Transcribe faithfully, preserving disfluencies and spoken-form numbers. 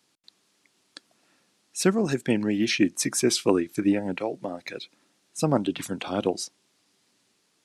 Several have been reissued successfully for the young adult market, some under different titles.